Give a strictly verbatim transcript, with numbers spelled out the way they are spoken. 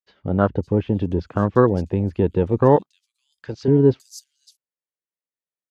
enough to push into discomfort when things get difficult? Consider this